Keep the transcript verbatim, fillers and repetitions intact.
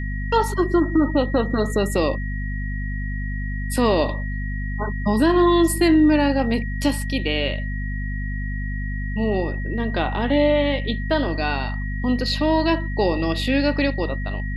そうそうそうそうそうそうそうそう。そう。野沢温泉村がめっちゃ好きで、もうなんかあれ行ったのが、ほんと小学校の修学旅行だったの。